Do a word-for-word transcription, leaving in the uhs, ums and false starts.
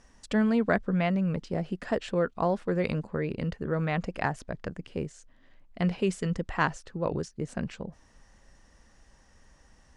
Sternly reprimanding Mitya, he cut short all further inquiry into the romantic aspect of the case, and hastened to pass to what was essential.